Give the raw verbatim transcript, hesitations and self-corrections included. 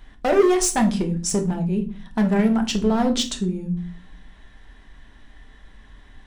"Oh, yes, thank you," said Maggie. "I'm very much obliged to you."